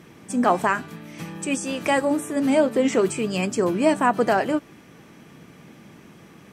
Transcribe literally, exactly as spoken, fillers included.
经稿发，据悉，该公司没有遵守去年九月发布的六。